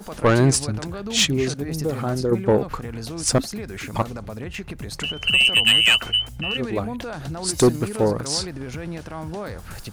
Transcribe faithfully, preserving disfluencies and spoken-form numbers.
For instance, she was behind her boat, stood before us.